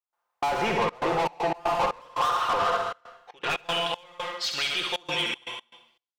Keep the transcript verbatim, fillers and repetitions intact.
আজি বৰদুমহকুমা সুধাকণ্ঠৰ স্মৃতিসৌধ নিৰ্মাণ